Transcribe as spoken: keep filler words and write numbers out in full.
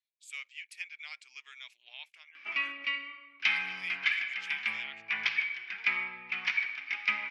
So if you tend to not deliver enough loft on your tire, it would change the action.